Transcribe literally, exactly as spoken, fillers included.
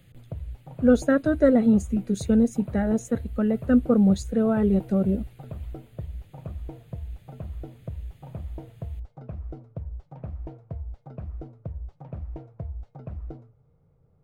Los datos de las instituciones citadas se recolectan por muestreo aleatorio.